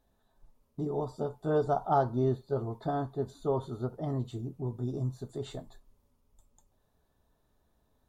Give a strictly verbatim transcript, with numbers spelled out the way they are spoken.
The author further argues that alternative sources of energy will be insufficient.